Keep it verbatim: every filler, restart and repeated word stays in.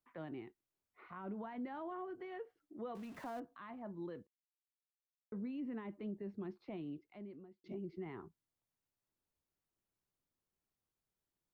on it. How do I know all of this? Well, because I have lived. The reason I think this must change, and it must change now.